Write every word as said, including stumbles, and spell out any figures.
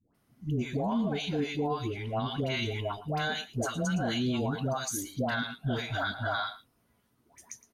如果未去過元朗嘅元龍街，就真係要搵個時間去行下。